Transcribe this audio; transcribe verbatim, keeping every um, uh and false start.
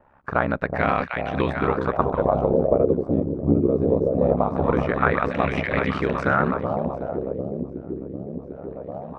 krajina taká, dosť drog sa tam prevážalo paradoxne. Honduras je vlastne má pobrežie aj Atlantik, aj Tichý oceán.